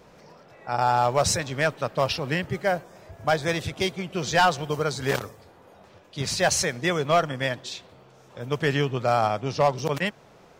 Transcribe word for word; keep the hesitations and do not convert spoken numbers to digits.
a, o acendimento da tocha olímpica, mas verifiquei que o entusiasmo do brasileiro, que se acendeu enormemente no período da, dos Jogos Olímpicos,